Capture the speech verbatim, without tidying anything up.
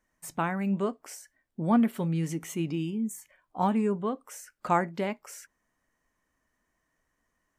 inspiring books, wonderful music C Ds, audiobooks, card decks,